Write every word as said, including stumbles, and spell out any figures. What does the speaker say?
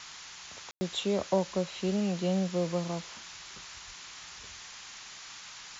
включи окко фильм день выборов